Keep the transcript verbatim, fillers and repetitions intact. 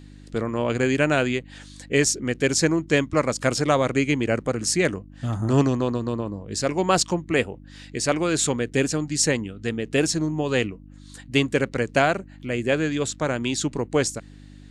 pero no agredir a nadie, es meterse en un templo a rascarse la barriga y mirar para el cielo. Ajá. No, no, no, no, no, no, no. Es algo más complejo. Es algo de someterse a un diseño, de meterse en un modelo, de interpretar la idea de Dios para mí, su propuesta.